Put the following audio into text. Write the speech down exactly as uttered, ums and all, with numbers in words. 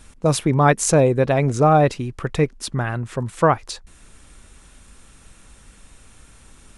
Thus we might say that anxiety protects man from fright.